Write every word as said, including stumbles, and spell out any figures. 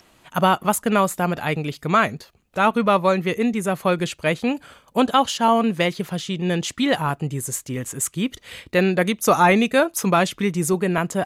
Aber was genau ist damit eigentlich gemeint? Darüber wollen wir in dieser Folge sprechen und auch schauen, welche verschiedenen Spielarten dieses Stils es gibt. Denn da gibt es so einige, zum Beispiel die sogenannte